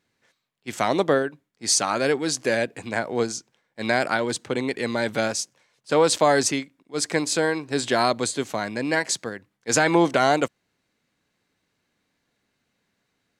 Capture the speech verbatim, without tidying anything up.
He found the bird. He saw that it was dead, and that was and that I was putting it in my vest. So as far as he was concerned, his job was to find the next bird. As I moved on to